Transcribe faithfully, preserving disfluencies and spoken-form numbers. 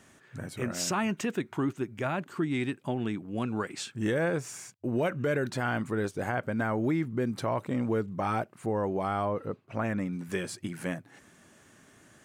That's right. And scientific proof that God created only one race. Yes. What better time for this to happen? Now, we've been talking with Bott for a while, uh, planning this event.